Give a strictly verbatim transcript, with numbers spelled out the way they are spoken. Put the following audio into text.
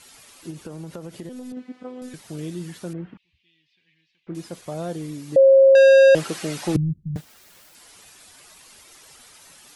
Então não tava querendo ir com ele justamente porque se a polícia para e com, com